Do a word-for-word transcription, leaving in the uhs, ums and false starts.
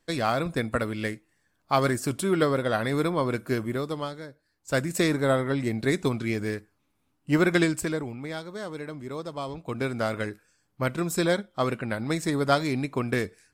யாரும் தென்படவில்லை. அவரை சுற்றியுள்ளவர்கள் அனைவரும் அவருக்கு விரோதமாக சதி செய்கிறார்கள் என்றே தோன்றியது. இவர்களில் சிலர் உண்மையாகவே அவரிடம் விரோத பாவம் கொண்டிருந்தார்கள். மற்றும் சிலர் அவருக்கு நன்மை செய்வதாக எண்ணிக்கொண்டு